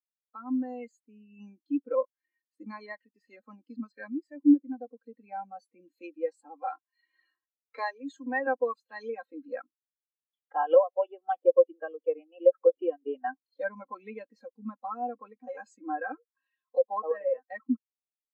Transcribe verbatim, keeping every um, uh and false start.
Πάμε στην Κύπρο. Στην άλλη άκρη της τηλεφωνικής μας γραμμής έχουμε την ανταποκρίτριά μας, την Φίβια Σάβα. Καλή σου μέρα από Αυστραλία, Φίβια. Καλό απόγευμα και από την καλοκαιρινή Λευκοσία, Ντίνα. Χαίρομαι πολύ γιατί σε ακούμε πάρα πολύ καλά σήμερα. Οπότε Ωραία. έχουμε